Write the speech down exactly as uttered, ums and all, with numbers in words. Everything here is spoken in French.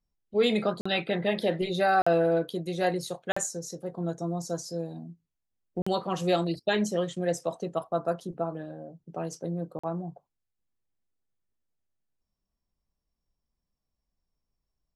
Oui, mais quand on est avec quelqu'un qui a déjà, euh, qui est déjà allé sur place, c'est vrai qu'on a tendance à se. Ou moi, quand je vais en Espagne, c'est vrai que je me laisse porter par papa qui parle, euh, qui parle espagnol couramment, quoi.